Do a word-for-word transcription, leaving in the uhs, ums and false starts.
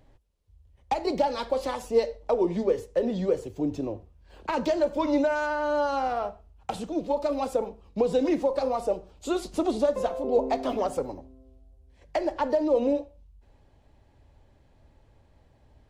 Edi Ghana akosha ase e wo U S any U S fo ntino a Ghana fo nyina asuku fo ka ho asem Mozambique fo ka ho asem civil society afo e ka ho asem no ene adane omu